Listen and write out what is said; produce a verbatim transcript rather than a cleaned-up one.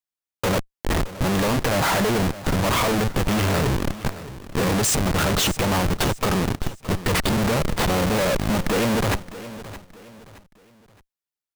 لو انت حاليا في المرحله اللي انت فيها ولسه ما دخلتش الجامعه وبتفكر بالتفكير ده، فده مبدئيا